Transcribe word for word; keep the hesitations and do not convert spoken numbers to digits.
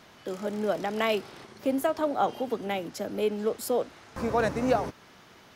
từ hơn nửa năm nay, khiến giao thông ở khu vực này trở nên lộn xộn. Khi có đèn tín hiệu